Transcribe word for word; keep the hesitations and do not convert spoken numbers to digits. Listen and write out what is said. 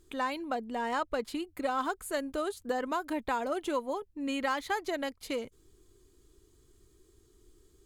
Hotline બદલાયા પછી ગ્રાહક સંતોષ દરમાં ઘટાડો જોવો નિરાશાજનક છે.